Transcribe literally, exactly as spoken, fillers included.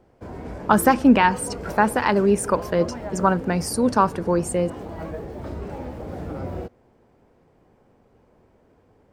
Our second guest, Professor Eloise Scotford, is one of the most sought-after voices